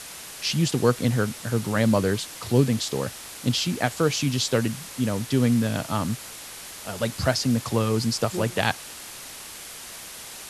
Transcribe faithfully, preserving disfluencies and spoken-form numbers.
she used to work in her, her grandmother's clothing store. And she, at first she just started, you know, doing the, um, uh, like pressing the clothes and stuff like that.